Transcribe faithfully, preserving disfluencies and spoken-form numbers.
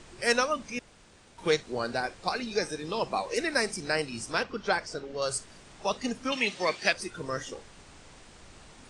And I'm going to give a quick one that probably you guys didn't know about. In the nineteen nineties, Michael Jackson was fucking filming for a Pepsi commercial.